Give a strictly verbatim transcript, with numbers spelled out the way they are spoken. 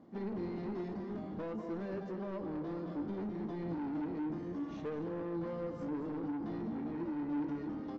Basret alır gibi şen olasın gibi